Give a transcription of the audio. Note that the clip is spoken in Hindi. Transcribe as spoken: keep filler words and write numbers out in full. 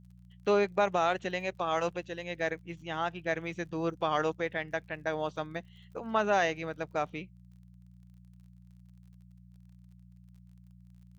तो एक बार बाहर चलेंगे, पहाड़ों पे चलेंगे, गर्म इस यहाँ की गर्मी से दूर, पहाड़ों पे ठंडक ठंडक मौसम में, तो मजा आएगी मतलब काफी।